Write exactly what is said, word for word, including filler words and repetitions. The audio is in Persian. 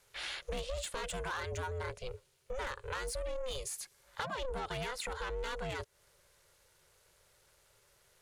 به هیچ وجه رو انجام ندیم. نه، منظور این نیست. اما این واقعیت رو هم نباید